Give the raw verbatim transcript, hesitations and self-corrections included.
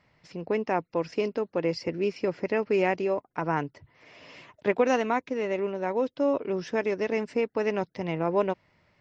cincuenta por ciento por el servicio ferroviario Avant. Recuerda además que desde el uno de agosto los usuarios de Renfe pueden obtener los abonos